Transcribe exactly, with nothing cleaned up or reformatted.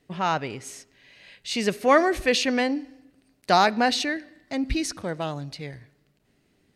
hobbies. She's a former fisherman, dog musher, and Peace Corps volunteer.